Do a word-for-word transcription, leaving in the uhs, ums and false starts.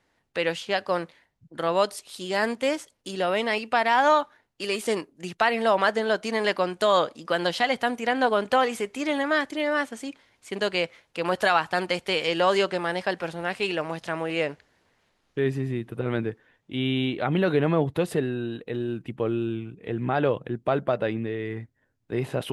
pero llega con robots gigantes y lo ven ahí parado y le dicen, dispárenlo, mátenlo, tírenle con todo. Y cuando ya le están tirando con todo, le dice, tírenle más, tírenle más, así. Siento que, que muestra bastante este, el odio que maneja el personaje y lo muestra muy bien. Sí, sí, sí, totalmente. Y a mí lo que no me gustó es el, el tipo, el, el malo, el Palpatine de, de esa